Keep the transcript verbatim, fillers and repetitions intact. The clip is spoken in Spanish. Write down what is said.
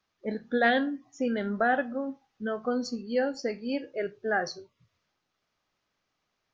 El plan, sin embargo, no consiguió seguir el plazo.